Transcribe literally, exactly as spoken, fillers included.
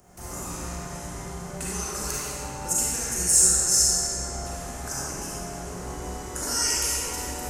Let's get back to the service.